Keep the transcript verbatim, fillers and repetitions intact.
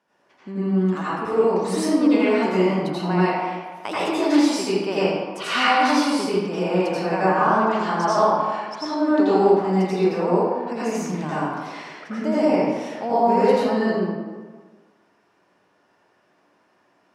음, 앞으로 무슨 일을 하든 정말 파이팅하실 수 있게, 잘 하실 수 있게 저희가 마음을 담아서 선물도 보내드리도록 하겠습니다. 근데 어, 왜 저는